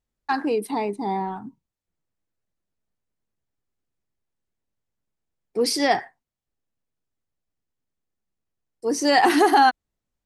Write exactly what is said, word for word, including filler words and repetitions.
那可以猜一猜啊。不是，不是，